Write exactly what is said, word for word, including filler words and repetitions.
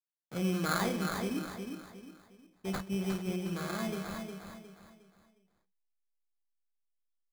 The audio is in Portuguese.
Animais, pesquisas de animais,